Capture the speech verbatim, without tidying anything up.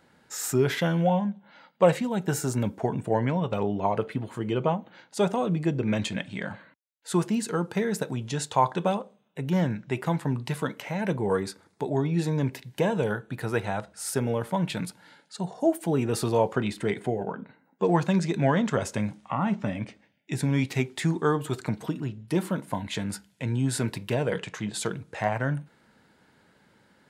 Sishan but I feel like this is an important formula that a lot of people forget about, so I thought it'd be good to mention it here. So with these herb pairs that we just talked about, again, they come from different categories, but we're using them together because they have similar functions. So hopefully this is all pretty straightforward. But where things get more interesting, I think, is when we take two herbs with completely different functions and use them together to treat a certain pattern,